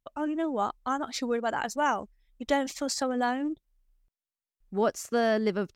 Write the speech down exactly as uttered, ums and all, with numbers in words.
oh, you know what? I'm actually worried about that as well. You don't feel so alone. What's the live of